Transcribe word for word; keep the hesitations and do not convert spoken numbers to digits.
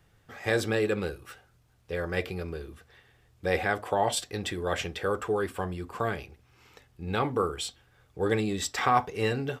has made a move. They are making a move. They have crossed into Russian territory from Ukraine. Numbers, we're going to use top end